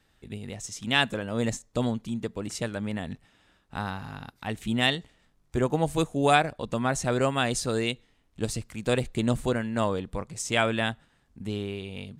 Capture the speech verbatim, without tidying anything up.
de, de asesinato. La novela toma un tinte policial también al, a, al final. Pero cómo fue jugar o tomarse a broma eso de los escritores que no fueron Nobel, porque se habla de